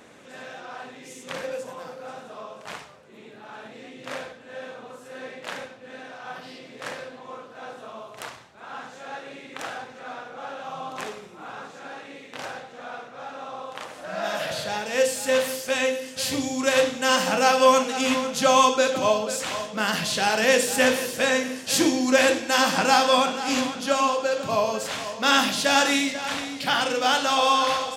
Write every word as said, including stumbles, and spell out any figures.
صفین شور نهروان اینجا بپاس، محشر صفین شور نهروان اینجا بپاس، محشری کربلا